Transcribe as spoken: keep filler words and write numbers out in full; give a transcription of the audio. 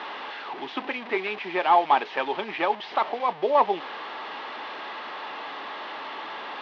O superintendente-geral Marcelo Rangel destacou a boa vontade